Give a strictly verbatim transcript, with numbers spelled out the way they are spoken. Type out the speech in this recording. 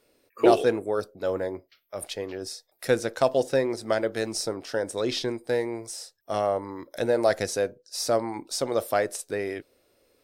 Cool. Nothing worth noting of changes. Because a couple things might have been some translation things. Um, and then, like I said, some some of the fights, they